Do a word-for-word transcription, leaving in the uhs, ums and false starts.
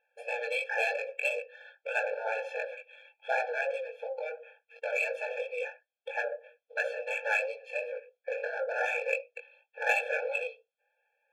بنعمل ايه في حياتك الكائن؟ بنعمل ان هو نسافر، فاحنا عايزين نفكر في طريقة نسافر بيها. حلو، بس ان احنا عايزين نسافر ان انا رايح هناك رايح في اولي